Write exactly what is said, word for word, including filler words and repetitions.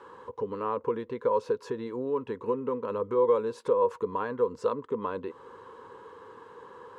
Kommunalpolitiker aus der C D U und die Gründung einer Bürgerliste auf Gemeinde- und Samtgemeinde